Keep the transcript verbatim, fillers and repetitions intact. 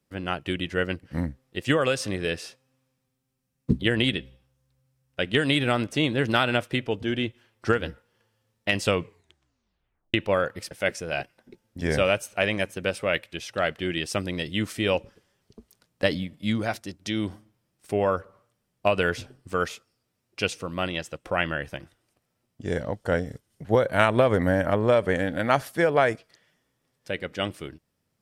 not duty driven. Mm. If you are listening to this, you're needed. Like, you're needed on the team. There's not enough people duty driven. And so people are effects of that. Yeah. So that's, I think that's the best way I could describe duty, is something that you feel that you, you have to do for others versus just for money as the primary thing. Yeah. Okay. What, and I love it, man. I love it. And, and I feel like take up junk food.